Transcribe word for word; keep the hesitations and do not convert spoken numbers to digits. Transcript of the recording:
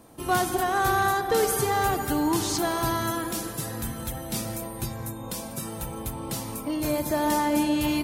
Возрадуйся, душа, лето и